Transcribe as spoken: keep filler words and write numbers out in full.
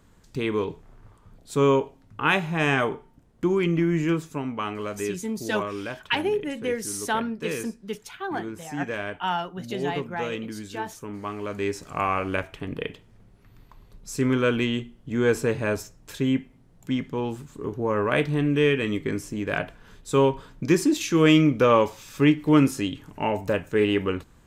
table. So I have two individuals from Bangladesh season. who so are left-handed. I think that so there's some this, there's some there's talent you will there. See that uh, with Josiah Gray. Both of the individuals just... from Bangladesh are left-handed. Similarly, U S A has three people who are right-handed, and you can see that. So this is showing the frequency of that variable.